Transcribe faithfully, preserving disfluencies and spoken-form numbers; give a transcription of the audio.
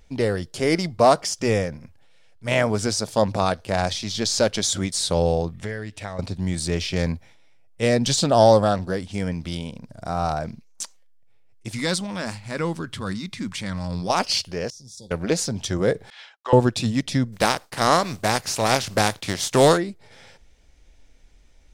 Katie Buxton. Man, was this a fun podcast. She's just such a sweet soul, very talented musician, and just an all-around great human being. Uh, if you guys want to head over to our YouTube channel and watch this instead of listen to it, go over to youtube.com backslash back to your story.